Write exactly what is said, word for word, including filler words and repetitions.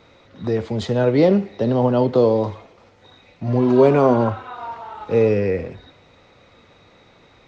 de funcionar bien. Tenemos un auto muy bueno, eh,